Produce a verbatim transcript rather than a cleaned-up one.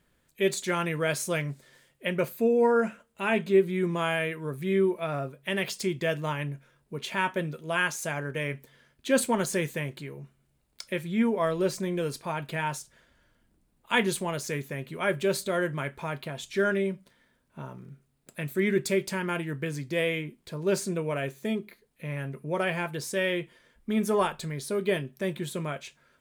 It's Johnny Wrestling, and before I give you my review of N X T Deadline, which happened last Saturday, just want to say thank you. If you are listening to this podcast, I just want to say thank you. I've just started my podcast journey, um, and for you to take time out of your busy day to listen to what I think and what I have to say means a lot to me. So again, thank you so much.